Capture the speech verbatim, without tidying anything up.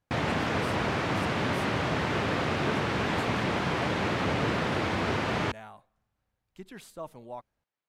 Now, get yourself and walk